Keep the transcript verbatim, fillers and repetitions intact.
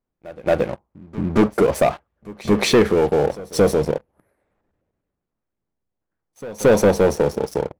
なんていうのブックをさ、ブックシェルフをこう、そうそうそう。そうそうそうそうそうそう。